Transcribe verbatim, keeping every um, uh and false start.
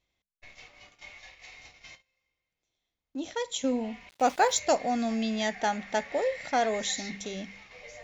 Не хочу, пока что он у меня там такой хорошенький.